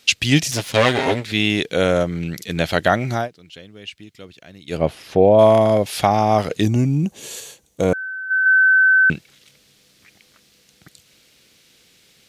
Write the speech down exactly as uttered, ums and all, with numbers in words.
spielt diese Folge irgendwie ähm, in der Vergangenheit und Janeway spielt, glaube ich, eine ihrer VorfahrInnen. Äh,